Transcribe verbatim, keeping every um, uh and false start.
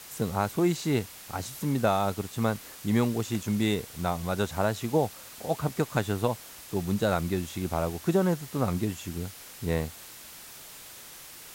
승. 아, 소희 씨 아쉽습니다. 그렇지만 임용고 씨 준비 나, 마저 잘하시고 꼭 합격하셔서 또 문자 남겨주시길 바라고 그 전에도 또 남겨주시고요. 예.